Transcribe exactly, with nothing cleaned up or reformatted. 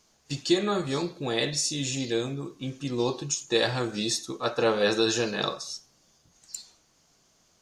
Pequeno avião com hélice girando em piloto de terra visto através das janelas.